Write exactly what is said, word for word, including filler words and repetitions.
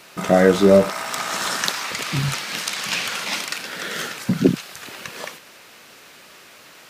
Tires though.